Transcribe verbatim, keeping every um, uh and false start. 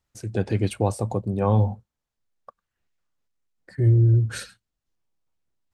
했을 때 되게 좋았었거든요. 그